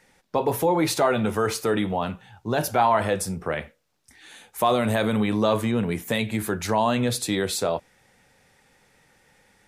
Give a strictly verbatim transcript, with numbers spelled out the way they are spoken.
But before we start into verse thirty-one, let's bow our heads and pray. Father in heaven, we love you and we thank you for drawing us to yourself.